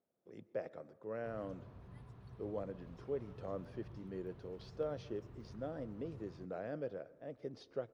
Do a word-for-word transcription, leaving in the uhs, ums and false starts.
Back on the ground, the one hundred twenty times fifty metre tall Starship is nine metres in diameter and can struck